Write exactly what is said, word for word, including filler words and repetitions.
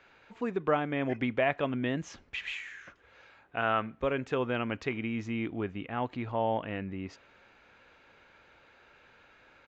Hopefully the Brine Man will be back on the mints. Um, but until then, I'm going to take it easy with the alcohol and the